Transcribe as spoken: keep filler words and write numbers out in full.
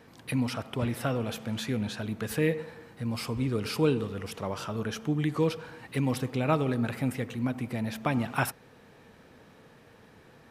Hemos actualizado las pensiones al I P C, hemos subido el sueldo de los trabajadores públicos, hemos declarado la emergencia climática en España hace